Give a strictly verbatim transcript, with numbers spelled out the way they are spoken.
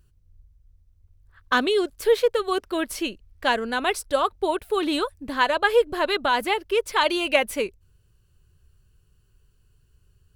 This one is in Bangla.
আমি উচ্ছ্বসিত বোধ করছি কারণ আমার স্টক পোর্টফোলিও ধারাবাহিকভাবে বাজারকে ছাড়িয়ে গেছে।